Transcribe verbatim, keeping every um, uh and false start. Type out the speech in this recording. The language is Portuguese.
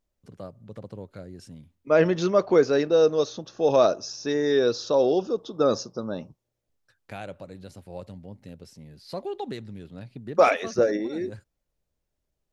botar, botar pra trocar aí, assim. Mas me diz uma coisa, ainda no assunto forró, você só ouve ou tu dança também? Cara, eu parei de dançar forró tem um bom tempo, assim. Só quando eu tô bêbado mesmo, né? Que bêbado Bah, você faz isso qualquer aí, coisa.